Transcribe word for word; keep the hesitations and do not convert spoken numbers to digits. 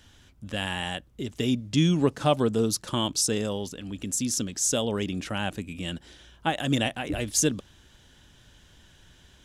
that if they do recover those comp sales and we can see some accelerating traffic again, I, I mean, I, I, I've said